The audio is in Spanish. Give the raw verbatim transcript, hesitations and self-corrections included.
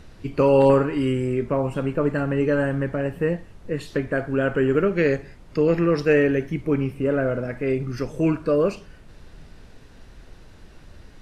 y Thor y vamos, a mí Capitán América también me parece espectacular, pero yo creo que todos los del equipo inicial, la verdad que incluso Hulk, todos